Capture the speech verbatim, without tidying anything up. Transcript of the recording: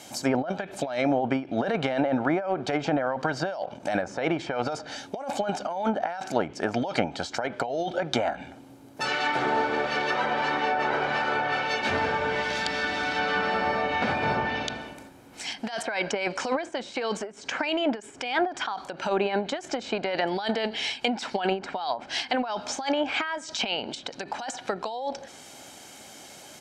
So the Olympic flame will be lit again in Rio de Janeiro, Brazil. And as Sadie shows us, one of Flint's own athletes is looking to strike gold again. That's right, Dave. Clarissa Shields is training to stand atop the podium just as she did in London in twenty twelve. And while plenty has changed, the quest for gold